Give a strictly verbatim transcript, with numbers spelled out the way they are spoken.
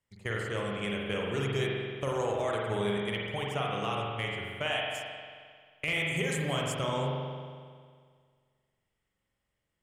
Carousel in the N F L. Really good, thorough article, and, and it points out a lot of major facts. And here's one, Stone.